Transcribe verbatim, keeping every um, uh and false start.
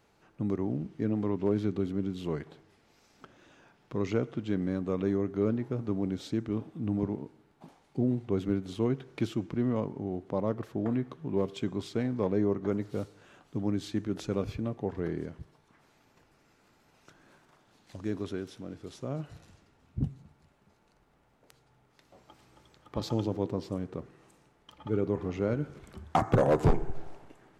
número um e número dois de dois mil e dezoito. Projeto de emenda à Lei Orgânica do Município número um, dois mil e dezoito, que suprime o parágrafo único do artigo cem da Lei Orgânica do Município de Serafina Correia. Alguém gostaria de se manifestar? Passamos à votação, então. Vereador Rogério. Aprovo.